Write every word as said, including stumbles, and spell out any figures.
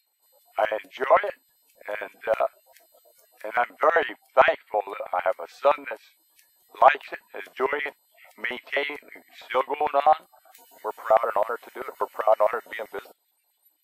I enjoy it, and uh, and I'm very thankful that I have a son that likes it, enjoying it, maintaining it, still going on. We're proud and honored to do it. We're proud and honored to be in business.